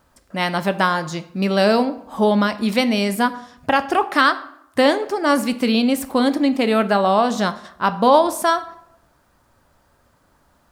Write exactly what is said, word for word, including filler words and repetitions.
né? Na verdade, Milão, Roma e Veneza, para trocar tanto nas vitrines quanto no interior da loja a bolsa